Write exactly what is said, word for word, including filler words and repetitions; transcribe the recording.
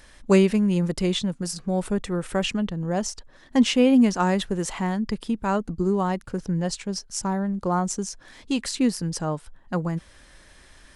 waving the invitation of Missus Morford to refreshment and rest, and shading his eyes with his hand to keep out the blue-eyed Clytemnestra's siren glances, he excused himself and went.